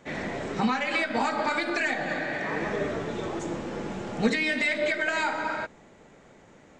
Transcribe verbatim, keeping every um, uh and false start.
हमारे लिए बहुत पवित्र है। मुझे ये देख के बड़ा